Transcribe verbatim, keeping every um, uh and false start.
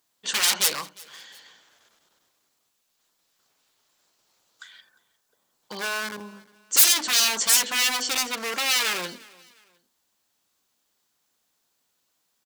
좋아해요. 어, 제일 좋아, 제일 좋아하는 시리즈물은